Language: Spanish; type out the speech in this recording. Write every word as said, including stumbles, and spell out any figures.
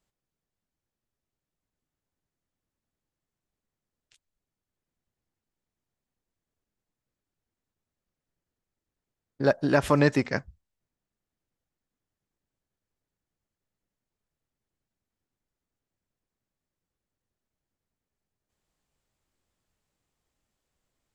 La, la fonética.